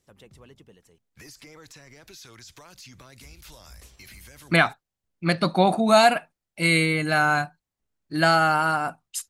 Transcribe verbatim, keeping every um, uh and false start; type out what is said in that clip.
Mira, me tocó jugar eh, la, la,